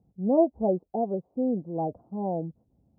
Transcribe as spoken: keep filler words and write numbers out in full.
No place ever seemed like home.